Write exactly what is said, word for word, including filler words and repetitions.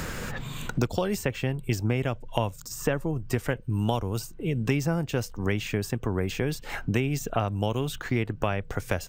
The quality section is made up of several different models. These aren't just ratios, simple ratios. These are models created by professors.